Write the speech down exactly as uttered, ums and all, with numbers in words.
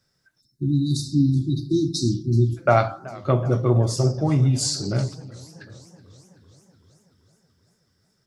Tá, o campo da promoção com isso, né?